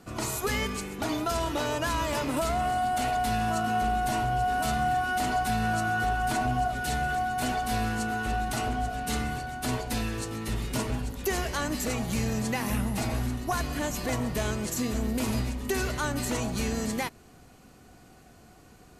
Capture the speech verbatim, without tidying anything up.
Has been done to me, do unto you now.